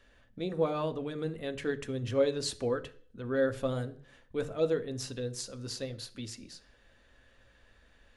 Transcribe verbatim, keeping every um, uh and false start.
Meanwhile, the women enter to enjoy the sport, the rare fun, with other incidents of the same species.